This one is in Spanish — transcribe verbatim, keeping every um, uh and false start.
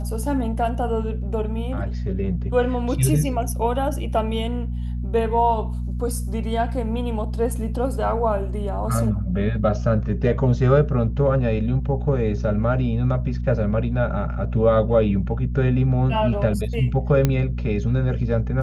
O sea, me encanta do- dormir, Ah, excelente. duermo Si eres, muchísimas horas y también bebo, pues diría que mínimo tres litros de agua al día, o ah, sea, no, ves bastante. Te aconsejo de pronto añadirle un poco de sal marina, una pizca de sal marina a, a tu agua y un poquito de limón y claro, tal vez un sí. poco de miel, que es un energizante